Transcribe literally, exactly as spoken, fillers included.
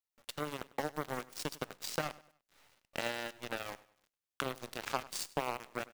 trillion overlord system itself, and, you know, goes into hot spawn